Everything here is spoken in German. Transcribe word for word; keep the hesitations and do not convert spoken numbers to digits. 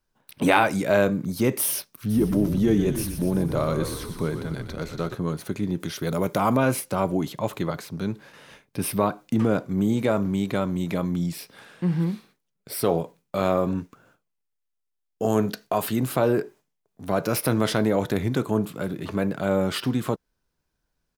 Ja, i ähm, jetzt, wir wo wir jetzt wohnen, da ist super Internet. Also, da können wir uns wirklich nicht beschweren. Aber damals, da wo ich aufgewachsen bin, das war immer mega, mega, mega mies. Mhm. So, ähm, und auf jeden Fall war das dann wahrscheinlich auch der Hintergrund, also ich meine, äh, StudiVZ